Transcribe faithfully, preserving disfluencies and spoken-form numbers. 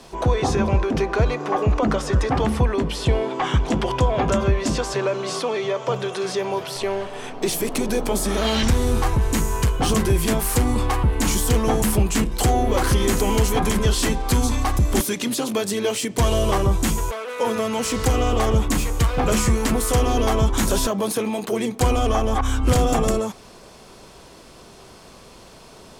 Quoi, ils essaieront de t'égaler, pourront pas car c'était toi full option. Gros pour toi on doit réussir, c'est la mission et y a pas de deuxième option. Et je fais que de penser à nous, j'en deviens fou. Je suis solo au fond du trou, à crier ton nom je vais devenir chez tout. Pour ceux qui me cherchent, bah dis-leur je suis pas là là là. Oh non non je suis pas là là là. Là je suis au Moussa là là là. Ça charbonne seulement pour l'impa là là là. Là là là là.